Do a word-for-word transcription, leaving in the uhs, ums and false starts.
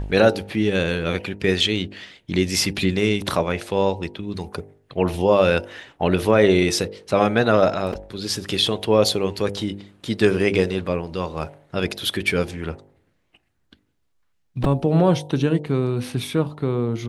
Mais là, depuis euh, avec le P S G, il, il est discipliné, il travaille fort et tout. Donc, euh, on le voit, euh, on le voit et ça, ça m'amène à, à te poser cette question. Toi, selon toi, qui, qui devrait gagner le Ballon d'Or euh, avec tout ce que tu as vu là? Ben pour moi, je te dirais que c'est sûr que je